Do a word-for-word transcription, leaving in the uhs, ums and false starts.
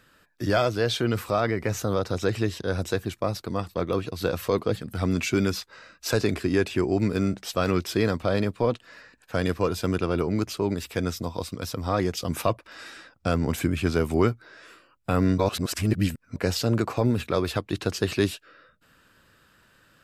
Ja, sehr schöne Frage. Gestern war tatsächlich, äh, hat sehr viel Spaß gemacht, war, glaube ich, auch sehr erfolgreich und wir haben ein schönes Setting kreiert hier oben in zwei null zehn am Pioneerport. Pioneerport ist ja mittlerweile umgezogen. Ich kenne es noch aus dem S M H, jetzt am F A B ähm, und fühle mich hier sehr wohl. Ähm, auch Christine, wie gestern gekommen. Ich glaube, ich habe dich tatsächlich